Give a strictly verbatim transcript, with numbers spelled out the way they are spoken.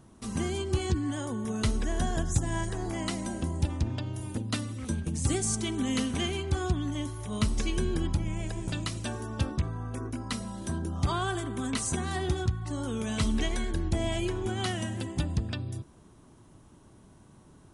in a world of silence, existing, living only for today. All at once I looked around and there you were.